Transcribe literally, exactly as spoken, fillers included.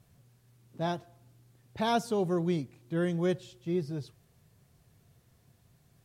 That Passover week during which Jesus